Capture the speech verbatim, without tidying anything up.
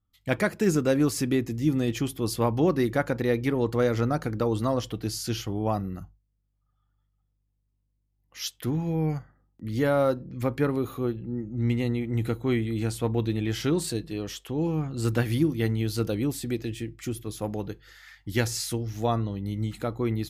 А как ты задавил себе это дивное чувство свободы и как отреагировала твоя жена, когда узнала, что ты ссышь в ванну? Что? Я, во-первых, меня ни, никакой я свободы не лишился. Что? Задавил? Я не задавил себе это чувство свободы. Я ссу в ванну, ни, никакой не